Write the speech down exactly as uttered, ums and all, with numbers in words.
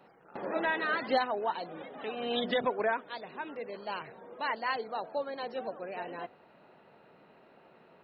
Sunana Hajiya Hauwa Ali. Kin jefa ƙuri'a? Alhamdulillah. Ba layi ba komai na jefa ƙuri'a na.